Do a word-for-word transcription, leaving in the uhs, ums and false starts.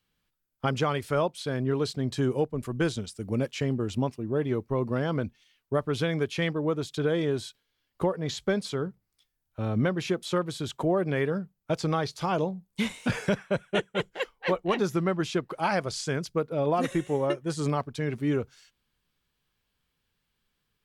I'm Johnny Phelps, and you're listening to Open for Business, the Gwinnett Chamber's monthly radio program. And representing the Chamber with us today is Courtney Spencer, uh, Membership Services Coordinator. That's a nice title. what, what does the membership, I have a sense, but a lot of people, uh, this is an opportunity for you to